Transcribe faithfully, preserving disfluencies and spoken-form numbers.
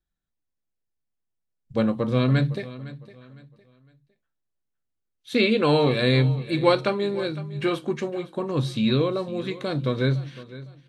Bueno, personalmente, sí, no, eh, igual también eh, yo escucho muy conocido la música, entonces...